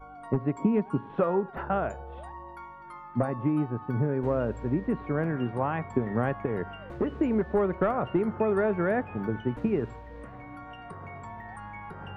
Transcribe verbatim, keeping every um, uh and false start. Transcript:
is Zacchaeus was so touched by Jesus and who he was that he just surrendered his life to him right there. This is even before the cross, even before the resurrection, but Zacchaeus